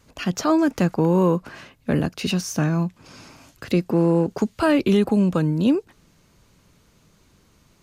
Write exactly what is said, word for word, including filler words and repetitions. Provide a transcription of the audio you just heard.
다 처음 왔다고 연락 주셨어요. 그리고 구팔일공 번님